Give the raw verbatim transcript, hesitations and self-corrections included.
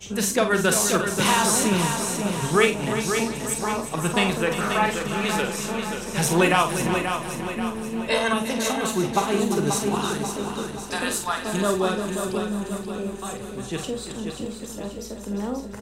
discovered the surpassing greatness of the things that Christ Jesus has laid out. And I think sometimes we buy into this lie. That is like, you know what? It's just, it's just, it's just the milk.